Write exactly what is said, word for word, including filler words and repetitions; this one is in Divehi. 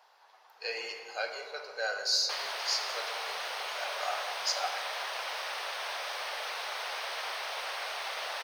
އެއީ ހަގީގަތުގައިވެސް ސިފަތުކުން ހައިވާ މިސާލެއް